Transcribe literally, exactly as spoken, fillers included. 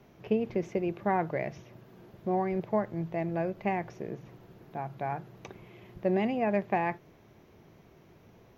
Key to city progress, more important than low taxes, dot, dot. The many other factors